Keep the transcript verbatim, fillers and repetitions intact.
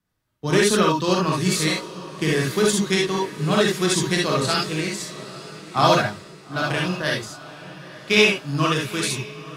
Por eso el autor nos dice que les fue sujeto, no les fue sujeto a los ángeles. Ahora, la pregunta es, ¿qué no les fue sujeto?